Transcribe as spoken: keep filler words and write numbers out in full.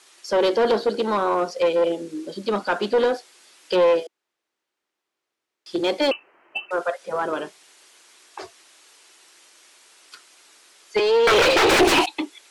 sobre todo los últimos eh, los últimos capítulos, que Jinete me parece bárbaro. Sí.